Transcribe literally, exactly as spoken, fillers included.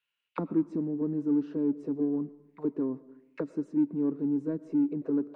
А при цьому вони залишаються в ООН, ВТО та Всесвітній організації інтелектуальної